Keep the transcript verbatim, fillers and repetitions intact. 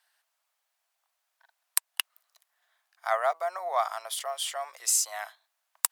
Awuraba no wɔ anosorɔnsorɔm esia.